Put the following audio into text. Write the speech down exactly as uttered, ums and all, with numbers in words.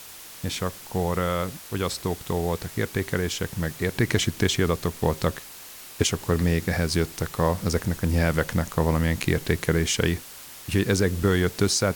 és akkor uh, fogyasztóktól voltak értékelések, meg értékesítési adatok voltak, és akkor még ehhez jöttek a, ezeknek a nyelveknek a valamilyen kiértékelései. Úgyhogy ezekből jött össze,